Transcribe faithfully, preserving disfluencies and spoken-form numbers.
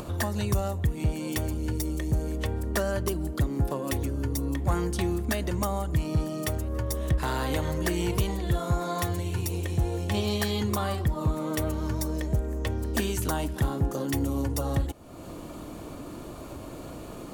Only your way, but they will come for you once you've made the money. I am living lonely in my world. It's like I've got nobody.